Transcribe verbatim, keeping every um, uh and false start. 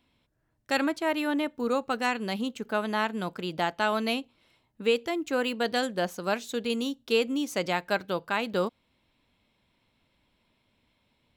કર્મચારીઓને પૂરો પગાર નહીં ચૂકવનાર નોકરીદાતાઓને વેતન ચોરી બદલ દસ વર્ષ સુધીની કેદની સજા કરતો કાયદો